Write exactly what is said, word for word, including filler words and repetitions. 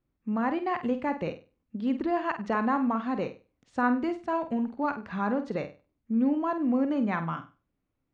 ᱢᱟᱨᱮᱱᱟᱜ ᱞᱮᱠᱟᱛᱮ, ᱜᱤᱫᱽᱨᱟᱹᱼᱟᱜ ᱡᱟᱱᱟᱢ ᱢᱟᱦᱟ ᱨᱮ ᱥᱟᱸᱫᱮᱥ ᱥᱟᱣ ᱩᱱᱠᱩᱣᱟᱜ ᱜᱷᱟᱨᱚᱸᱡᱽ ᱨᱮ ᱧᱩᱢᱟᱱ ᱢᱟᱹᱱ ᱮ ᱧᱟᱢᱟ ᱾